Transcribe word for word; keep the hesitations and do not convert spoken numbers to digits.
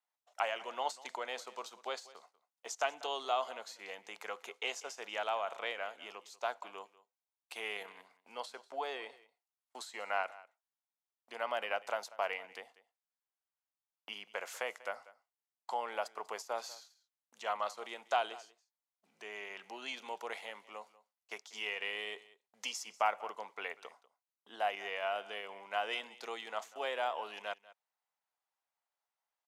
Hay algo gnóstico en eso, por supuesto. Está en todos lados en Occidente y creo que esa sería la barrera y el obstáculo que no se puede fusionar de una manera transparente y perfecta con las propuestas ya más orientales del budismo, por ejemplo, que quiere disipar por completo la idea de un adentro y un afuera o de una